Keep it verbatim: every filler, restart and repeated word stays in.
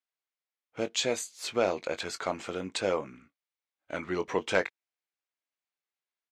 Her chest swelled at his confident tone. "And we'll protect